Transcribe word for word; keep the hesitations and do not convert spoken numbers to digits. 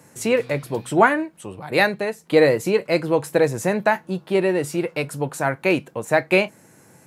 decir Xbox One, sus variantes, quiere decir Xbox trescientos sesenta y quiere decir Xbox Arcade, o sea que